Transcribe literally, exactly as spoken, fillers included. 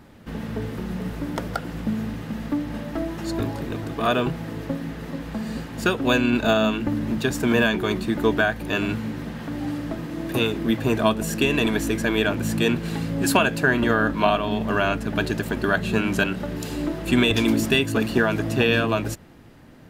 Just going to clean up the bottom. So when, um, in just a minute, I'm going to go back and paint, repaint all the skin, any mistakes I made on the skin. You just want to turn your model around to a bunch of different directions, and if you made any mistakes, like here on the tail, on the